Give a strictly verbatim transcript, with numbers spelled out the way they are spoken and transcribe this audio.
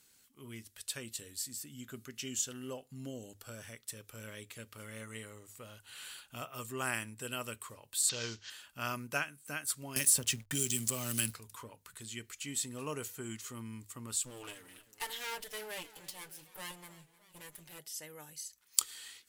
with potatoes is that you could produce a lot more per hectare, per acre, per area of uh, uh, of land than other crops. So um, that that's why it's such a good environmental crop, because you're producing a lot of food from, from a small area. And how do they rate in terms of growing them, you know, compared to, say, rice?